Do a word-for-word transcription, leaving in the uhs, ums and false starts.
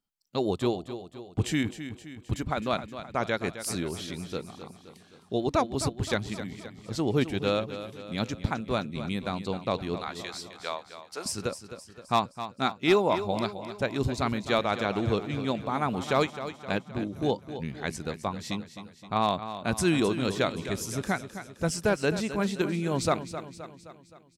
那我就我就不去不去判断，大家可以自由行政啊。我我倒不是不相信预言，而是我会觉得你要去判断里面当中到底有哪些是比较真实的。好，那也有网红呢，在 YouTube 上面教大家如何运用巴纳姆效应来虏获女孩子的芳心。啊，那至于有没有效，你可以试试看。但是在人际关系的运用上，